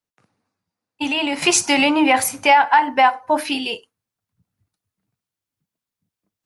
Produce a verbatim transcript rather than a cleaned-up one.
Il est le fils de l'universitaire Albert Pohofillet.